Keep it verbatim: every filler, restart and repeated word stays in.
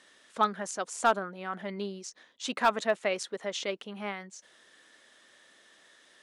flung herself suddenly on her knees. She covered her face with her shaking hands.